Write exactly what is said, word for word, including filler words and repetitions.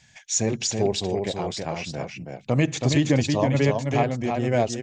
Selbstvorsorge austauschen werden. Damit das Video nicht zu lange wird, teilen wir jeweils